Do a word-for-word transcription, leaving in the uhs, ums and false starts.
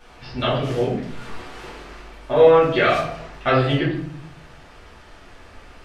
ist ein Autodrom. Und ja, also hier gibt